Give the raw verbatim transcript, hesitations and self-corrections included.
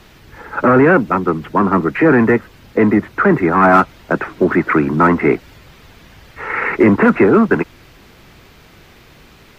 Earlier, London's one hundred share index ended twenty higher at forty-three ninety. In Tokyo, the